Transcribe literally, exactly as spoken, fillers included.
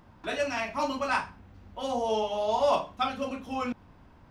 แล้วยังไงห้องมึงปะล่ะโอ้โหทำเป็นทวงบุญคุณ